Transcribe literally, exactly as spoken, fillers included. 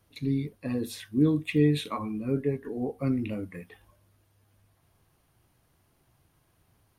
as wheelchairs are loaded or unloaded.